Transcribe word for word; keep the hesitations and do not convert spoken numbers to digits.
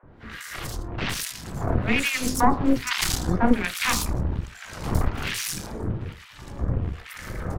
Radiant bottom tower under attack.